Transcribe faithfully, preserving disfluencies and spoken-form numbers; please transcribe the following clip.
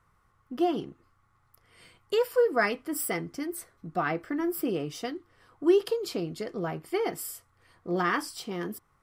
Gain. If we write the sentence by pronunciation, we can change it like this. Last chance